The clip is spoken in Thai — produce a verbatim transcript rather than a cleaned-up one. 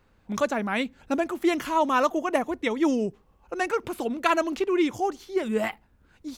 มึงเข้าใจไหมแล้วแม่งก็เฟี้ยงข้าวมาแล้วกูก็แดกก๋วยเตี๋ยวอยู่แล้วแม่งก็ผสมกันนะมึงคิดดูดิโคตรเหี้ยแหละอี